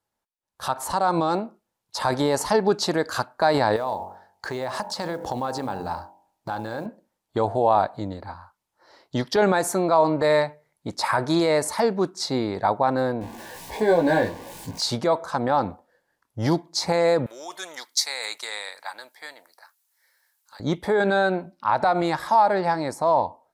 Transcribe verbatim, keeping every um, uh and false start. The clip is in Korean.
각 사람은 자기의 살붙이를 가까이 하여 그의 하체를 범하지 말라. 나는 여호와이니라. 육 절 말씀 가운데 이 자기의 살붙이라고 하는 표현을 직역하면 육체의 모든 육체에게라는 표현입니다. 이 표현은 아담이 하와를 향해서